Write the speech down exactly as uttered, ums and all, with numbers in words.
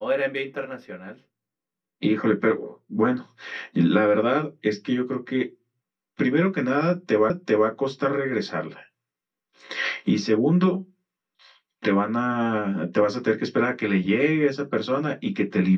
¿O era envío internacional? Híjole, pero bueno, la verdad es que yo creo que primero que nada te va, te va a costar regresarla. Y segundo, te van a, te vas a tener que esperar a que le llegue a esa persona y que te, li-